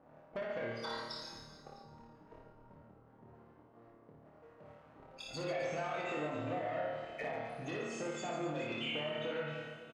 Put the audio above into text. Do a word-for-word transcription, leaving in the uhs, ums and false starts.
Perfect. So guys, now if you want more, cut this, for example, make it shorter.